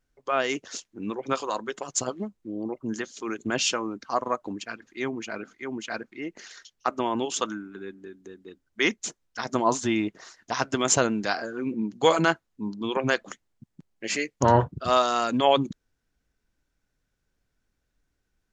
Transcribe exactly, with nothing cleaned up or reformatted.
بقى ايه، نروح ناخد عربية واحد صاحبنا ونروح نلف ونتمشى ونتحرك ومش عارف ايه ومش عارف ايه ومش عارف ايه، لحد ما نوصل لل- لل- لل- للبيت، لحد ما قصدي لحد مثلا جوعنا بنروح ناكل. ماشي. اه. آه نقعد